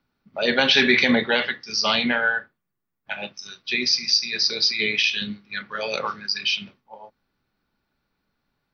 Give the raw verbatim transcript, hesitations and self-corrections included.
I eventually became a graphic designer at the J C C Association, the umbrella organization of all